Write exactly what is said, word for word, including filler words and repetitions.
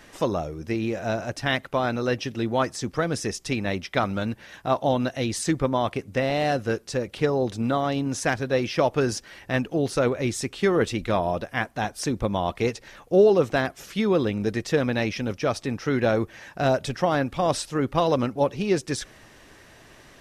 Buffalo, the uh, attack by an allegedly white supremacist teenage gunman uh, on a supermarket there that uh, killed nine Saturday shoppers and also a security guard at that supermarket. All of that fueling the determination of Justin Trudeau uh, to try and pass through Parliament what he has described